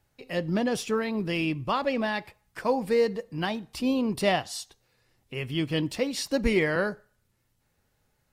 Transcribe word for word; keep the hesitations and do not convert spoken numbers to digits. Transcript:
administering the Bobby Mack COVID nineteen test. If you can taste the beer,